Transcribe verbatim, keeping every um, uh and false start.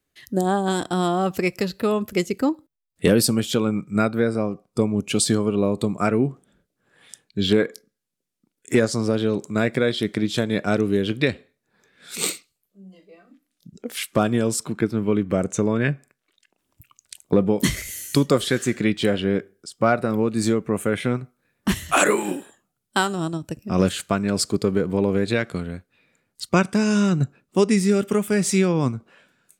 na uh, prekažkovom preteku. Ja by som ešte len nadviazal tomu, čo si hovorila o tom Aru, že ja som zažil najkrajšie kričanie Aru, vieš kde? Neviem. V Španielsku, keď sme boli v Barcelone, lebo tuto všetci kričia, že Spartan, what is your profession? Aru! Áno, áno. Tak... Ale v Španielsku to bolo, viete ako, že Spartan, what is your profession?